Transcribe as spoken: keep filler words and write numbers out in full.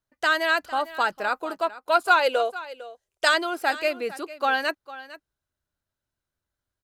तांदळांत हो फातरा कुडको कसो आयलो? तांदूळ सारके वेंचूंक कळना